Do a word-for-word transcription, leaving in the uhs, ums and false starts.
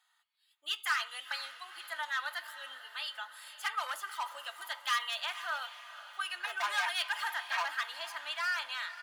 นี่จ่ายเงินไปยังต้องพิจารณาว่าจะคืนหรือไม่อีกเหรอฉันบอกว่าฉันขอคุยกับผู้จัดการไงเอ๊ะเธอคุยกันไม่รู้เรื่องเลยไงก็เธอจัดการปัญหานี้ให้ฉันไม่ได้เนี่ย